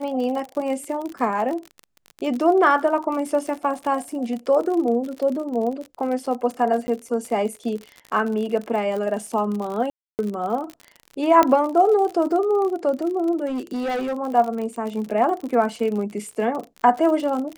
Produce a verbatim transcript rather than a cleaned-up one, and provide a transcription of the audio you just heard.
menina conheceu um cara e do nada ela começou a se afastar assim de todo mundo, todo mundo começou a postar nas redes sociais que a amiga pra ela era só mãe, irmã, e abandonou todo mundo, todo mundo. E, e aí eu mandava mensagem pra ela, porque eu achei muito estranho. Até hoje ela não